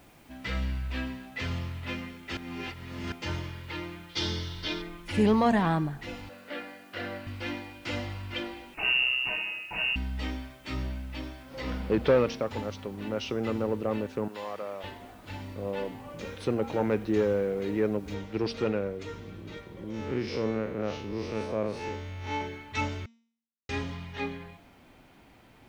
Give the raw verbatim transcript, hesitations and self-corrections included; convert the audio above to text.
Filmorama. I to je znači tako nešto, mešavina melodrame, film noara, crne komedije, jednog društvene...